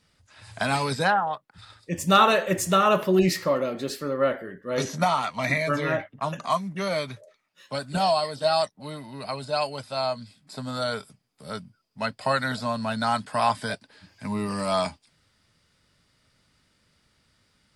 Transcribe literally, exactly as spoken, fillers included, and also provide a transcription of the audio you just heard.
And I was out. It's not a it's not a police car, though, just for the record, right? It's not. My hands are I'm I'm good. But no, I was out we I was out with um some of the uh, my partners on my nonprofit, and we were uh